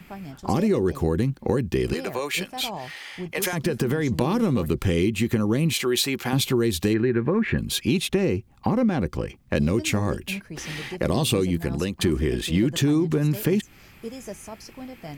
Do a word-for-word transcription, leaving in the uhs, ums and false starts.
audio recording, or daily devotions. In fact, at the very bottom of the page, you can arrange to receive Pastor Ray's daily devotions each day automatically at no charge. And also, you can link to his YouTube and Facebook. It is a subsequent event